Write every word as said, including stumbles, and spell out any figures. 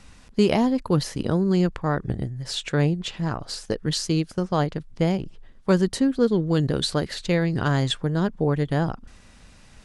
The attic was the only apartment in this strange house that received the light of day, for the two little windows like staring eyes were not boarded up.